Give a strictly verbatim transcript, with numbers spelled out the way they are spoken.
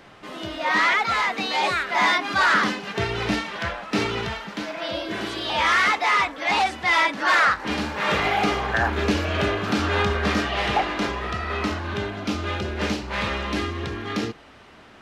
Triada двеста два. Triada двеста два.